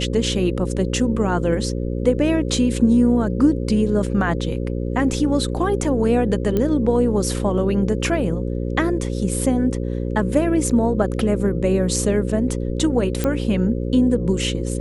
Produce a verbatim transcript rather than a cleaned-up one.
watched the shape of the two brothers, the bear chief knew a good deal of magic, and he was quite aware that the little boy was following the trail, and he sent a very small but clever bear servant to wait for him in the bushes.